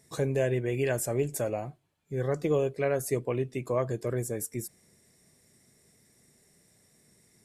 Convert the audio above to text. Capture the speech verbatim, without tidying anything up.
jendeari begira zabiltzala, irratiko deklarazio politikoak etorri zaizkizu.